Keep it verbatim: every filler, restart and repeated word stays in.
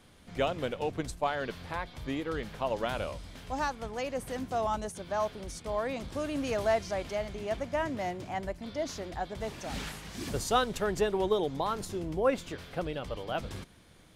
Gunman opens fire in a packed theater in Colorado. We'll have the latest info on this developing story, including the alleged identity of the gunman and the condition of the victims. The sun turns into a little monsoon moisture coming up at eleven.